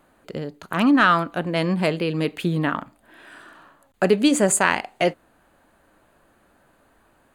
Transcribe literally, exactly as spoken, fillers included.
et drengenavn, og den anden halvdel med et pigenavn. Og det viser sig, at